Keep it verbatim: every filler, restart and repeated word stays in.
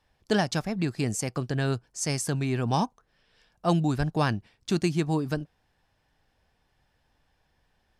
tức là cho phép điều khiển xe container, xe semi-rơ-moóc. Ông Bùi Văn Quản, Chủ tịch Hiệp hội Vận